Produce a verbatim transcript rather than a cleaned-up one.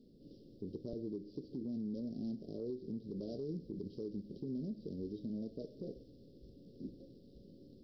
We've deposited sixty-one milliamp hours into the battery. We've been charging for two minutes, and we're just going to let that sit.